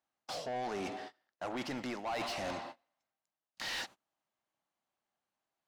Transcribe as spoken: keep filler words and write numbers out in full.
holy, that we can be like him.